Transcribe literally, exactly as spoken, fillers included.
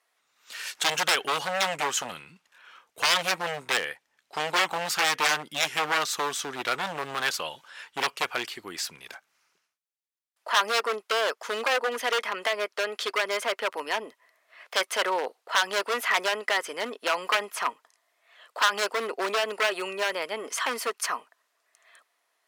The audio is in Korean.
전주대 오학령 교수는 광해군대 궁궐공사에 대한 이해와 서술이라는 논문에서 이렇게 밝히고 있습니다. 광해군 때 궁궐공사를 담당했던 기관을 살펴보면 대체로 광해군 사 년까지는 영건청, 광해군 오 년과 육 년에는 선수청,